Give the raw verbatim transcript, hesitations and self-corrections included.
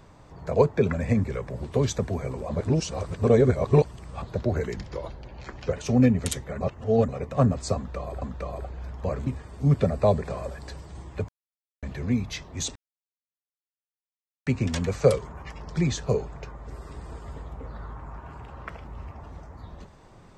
Tavoittelemani henkilö puhuu toista puhelua med blussarvet jag behöver glotta puhelintoa. Personen i försäkringen ordnar ett annat samtal, samtal varvid utan att avbetalet. The person to reach is speaking on the phone. Please hold.